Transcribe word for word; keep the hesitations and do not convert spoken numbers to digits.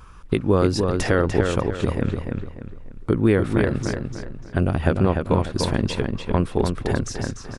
It was a terrible shock to him. But we are friends, and I have not bought his friendship on false pretenses.